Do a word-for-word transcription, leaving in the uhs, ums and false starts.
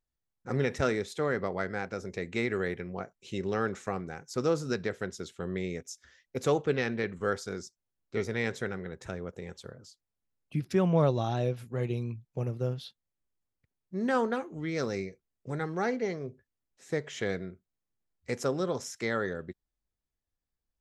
I'm going to tell you a story about why Matt doesn't take Gatorade and what he learned from that. So those are the differences for me. It's it's open-ended versus there's an answer and I'm going to tell you what the answer is. Do you feel more alive writing one of those? No, not really. When I'm writing fiction, it's a little scarier